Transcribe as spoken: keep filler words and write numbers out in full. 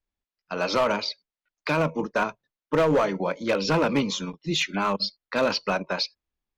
Aleshores, cal aportar prou aigua i els elements nutricionals que les plantes